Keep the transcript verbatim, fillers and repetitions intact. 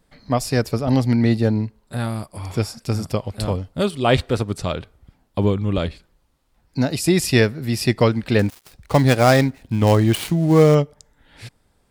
machst du jetzt was anderes mit Medien. Ja, oh, das, das ja, ist doch auch ja. toll. Das ist leicht besser bezahlt, aber nur leicht. Na, ich sehe es hier, wie es hier golden glänzt. Komm hier rein, neue Schuhe.